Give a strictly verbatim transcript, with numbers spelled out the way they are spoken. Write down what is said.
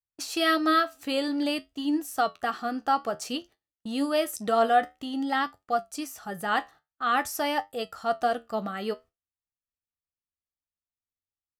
एसियामा, फिल्मले तिन सप्ताहन्तपछि US dollar तिन लाख पच्चिस हजार आठ सय एकहत्तर कमायो।